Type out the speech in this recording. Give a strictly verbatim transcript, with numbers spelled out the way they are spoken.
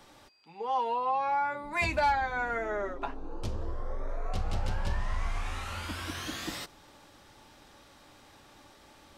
More reverb!